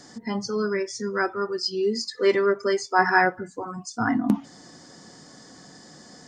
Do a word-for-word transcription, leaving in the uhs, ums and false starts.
Pencil eraser rubber was used, later replaced by higher performance vinyl.